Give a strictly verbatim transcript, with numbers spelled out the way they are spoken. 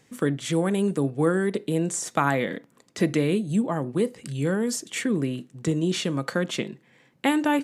for joining the Word Inspired. Today, you are with yours truly, Denisha McCurchin, and I